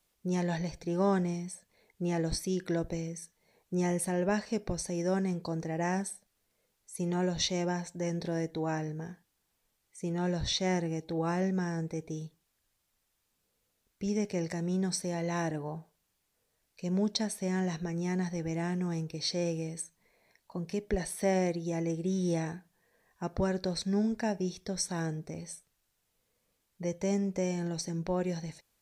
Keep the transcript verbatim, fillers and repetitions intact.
ni a los lestrigones, ni a los cíclopes, ni al salvaje Poseidón encontrarás si no los llevas dentro de tu alma, si no los yergue tu alma ante ti. Pide que el camino sea largo, que muchas sean las mañanas de verano en que llegues, con qué placer y alegría, a puertos nunca vistos antes. Detente en los emporios de